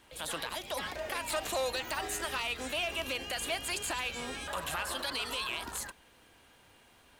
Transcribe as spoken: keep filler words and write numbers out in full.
Etwas Unterhaltung. Katz und Vogel tanzen Reigen. Wer gewinnt, das wird sich zeigen. Und was unternehmen wir jetzt?